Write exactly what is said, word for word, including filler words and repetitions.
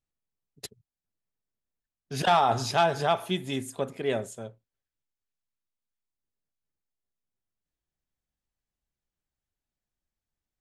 Já, já, já fiz isso quando criança.